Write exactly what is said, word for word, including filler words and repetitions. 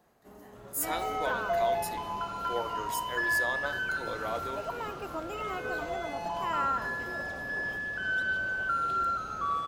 San Juan County borders Arizona, Colorado. 이렇게 건드기만 할 건 없는 건 어떡해.